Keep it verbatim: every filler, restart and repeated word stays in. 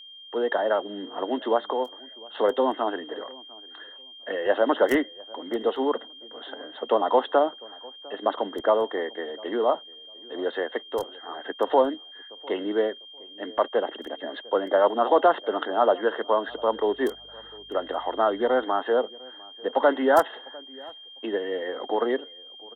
puede caer algún algún chubasco, sobre todo en zonas del interior. Eh, ya sabemos que aquí, con viento sur, pues eh, sobre todo en la costa, es más complicado que, que, que llueva, debido a ese efecto, a efecto Foehn, que inhibe en parte las precipitaciones. Pueden caer algunas gotas, pero en general las lluvias que puedan, se puedan producir durante la jornada de viernes van a ser de poca entidad y de ocurrir